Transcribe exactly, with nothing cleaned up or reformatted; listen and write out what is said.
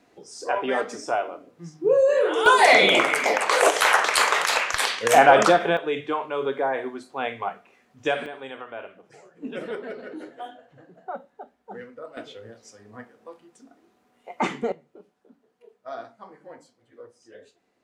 at the Arts Asylum. Nice! And I definitely don't know the guy who was playing Mike. Definitely never met him before. We haven't done that show yet, so you might get lucky tonight. Uh, how many points would you like to see?